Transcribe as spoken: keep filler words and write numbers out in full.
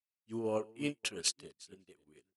you are interested in the will.